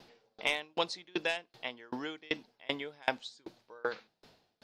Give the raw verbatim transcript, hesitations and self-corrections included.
And once you do that, and you're rooted, and you have super